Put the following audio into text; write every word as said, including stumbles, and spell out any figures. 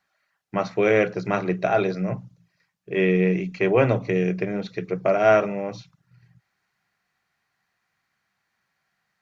más fuertes, más letales, ¿no? Eh, y que bueno, que tenemos que prepararnos.